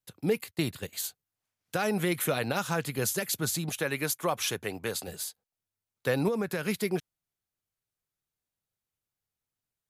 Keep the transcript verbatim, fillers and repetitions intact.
Mick Dietrichs. Dein Weg für ein nachhaltiges sechs- bis siebenstelliges Dropshipping-Business. Denn nur mit der richtigen